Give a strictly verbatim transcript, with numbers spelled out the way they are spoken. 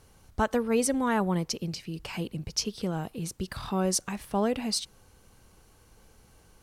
But the reason why I wanted to interview Kate in particular is because I followed her